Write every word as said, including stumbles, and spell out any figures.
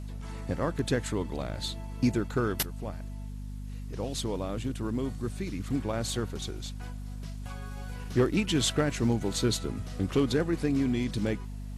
and architectural glass, either curved or flat. It also allows you to remove graffiti from glass surfaces. Your Aegis scratch removal system includes everything you need to make